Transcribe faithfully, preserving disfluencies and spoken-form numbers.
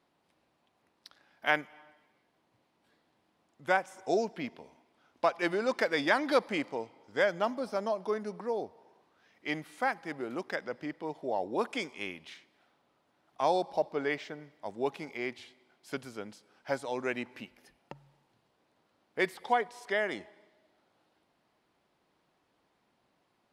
And that's old people. But if you look at the younger people, their numbers are not going to grow. In fact, if you look at the people who are working age, our population of working age citizens has already peaked. It's quite scary.